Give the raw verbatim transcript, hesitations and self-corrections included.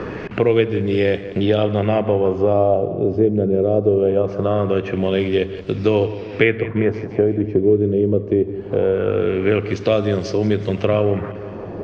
Proveden je javna nabava za zemljane radove. Ja se nadam da ćemo negdje do petog mjeseca iduće godine imati veliki stadion sa umjetnom travom